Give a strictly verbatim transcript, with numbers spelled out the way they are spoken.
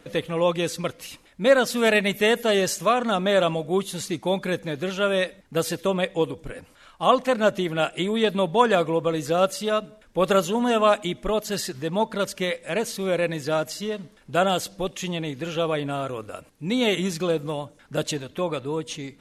tehnologije smrti. Mera suvereniteta je stvarna mera mogućnosti konkretne države da se tome odupre. Alternativna i ujedno bolja globalizacija podrazumijeva i proces demokratske resuverenizacije danas potčinjenih država i naroda. Nije izgledno da će do toga doći